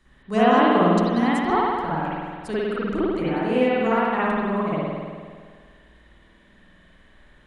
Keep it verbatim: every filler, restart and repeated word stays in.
Well, I'm going to Nan's pocket card, so you can put the idea right out of your head.